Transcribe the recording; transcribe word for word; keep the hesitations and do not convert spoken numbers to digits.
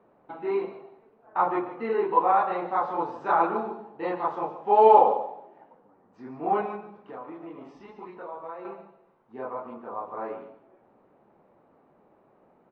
avec tes bras d'une façon jaloux, d'une façon forte. Du monde qui a vécu ici pour le travail, il a pas vu le travail.